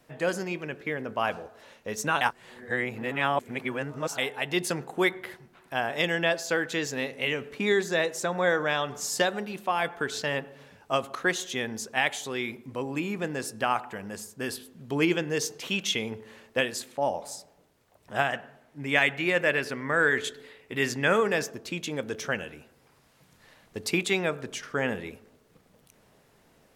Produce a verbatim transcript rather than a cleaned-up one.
It doesn't even appear in the Bible. It's not very I, I did some quick uh, internet searches, and it, it appears that somewhere around seventy-five percent of Christians actually believe in this doctrine, this this believe in this teaching that is false. Uh, the idea that has emerged, it is known as the teaching of the Trinity. The teaching of the Trinity.